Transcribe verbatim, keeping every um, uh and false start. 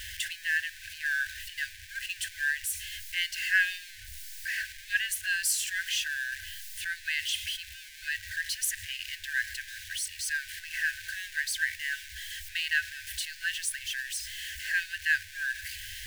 between that and what you're, you know, working towards, and how, what is the structure through which people would participate in direct democracy? So if we have a Congress right now made up of two legislatures, how would that work?